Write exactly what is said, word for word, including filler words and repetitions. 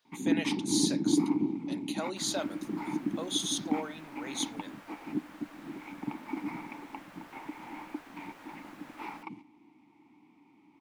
finished sixth, and Kelly seventh with post-scoring race win.